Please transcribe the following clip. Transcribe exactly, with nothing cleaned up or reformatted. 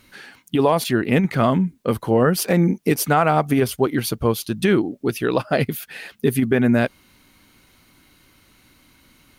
You lost your income, of course, and it's not obvious what you're supposed to do with your life if you've been in that